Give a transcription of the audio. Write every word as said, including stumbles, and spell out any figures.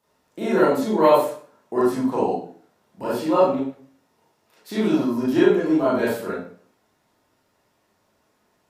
Either I'm too rough or too cold, but she loved me. She was legitimately my best friend.